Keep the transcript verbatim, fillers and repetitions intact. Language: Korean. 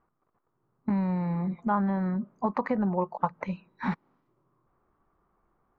음, 나는 어떻게든 먹을 것 같아.